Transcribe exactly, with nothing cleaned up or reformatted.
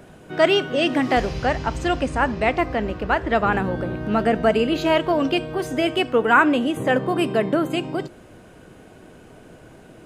करीब एक घंटा रुककर अफसरों के साथ बैठक करने के बाद रवाना हो गए, मगर बरेली शहर को उनके कुछ देर के प्रोग्राम ने ही सड़कों के गड्ढों से कुछ